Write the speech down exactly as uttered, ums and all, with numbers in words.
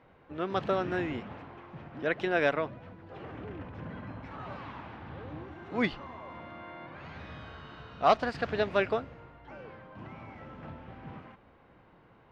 No he matado a nadie. ¿Y ahora quién la agarró? ¡Uy! ¿Otra vez Capitán Falcon?